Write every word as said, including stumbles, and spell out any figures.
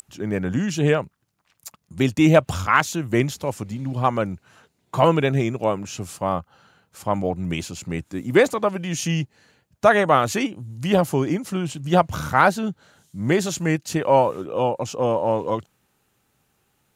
en analyse her. Vil det her presse Venstre, fordi nu har man kommet med den her indrømmelse fra, fra Morten Messerschmidt. I Venstre, der vil de jo sige, der kan jeg bare se, vi har fået indflydelse, vi har presset Messerschmidt til at, at, at, at, at